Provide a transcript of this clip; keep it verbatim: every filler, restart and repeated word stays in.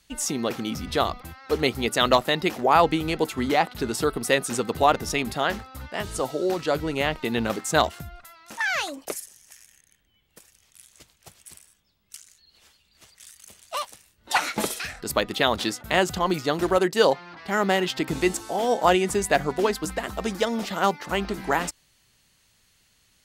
It seemed like an easy jump, but making it sound authentic while being able to react to the circumstances of the plot at the same time, that's a whole juggling act in and of itself. Fine. Despite the challenges, as Tommy's younger brother Dill, Tara managed to convince all audiences that her voice was that of a young child trying to grasp